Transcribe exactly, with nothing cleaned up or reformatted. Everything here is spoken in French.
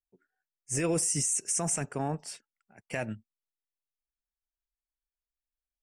zéro six, cent cinquante à Cannes